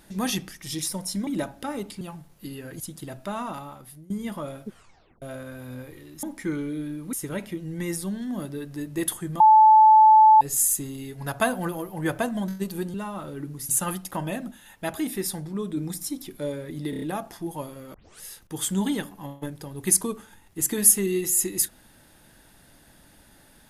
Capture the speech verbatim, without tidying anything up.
Moi, j'ai, j'ai le sentiment qu'il n'a pas à être liant. Et euh, ici, qu'il n'a pas à venir... Euh, euh, donc, euh, oui, c'est vrai qu'une maison de, de, d'êtres humains, c'est, on n'a pas, on, on lui a pas demandé de venir là, le moustique. Il s'invite quand même, mais après il fait son boulot de moustique. Euh, il est là pour euh, pour se nourrir en même temps. Donc est-ce que est-ce que c'est, c'est est-ce...